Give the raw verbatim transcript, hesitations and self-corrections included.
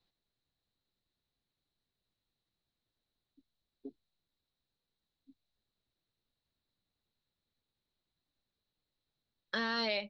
Ah, é.